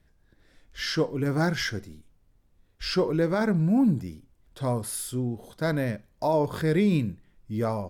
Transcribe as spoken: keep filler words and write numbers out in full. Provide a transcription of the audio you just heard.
شعله‌ور شدی، شعله‌ور موندی تا سوختن آخرین یا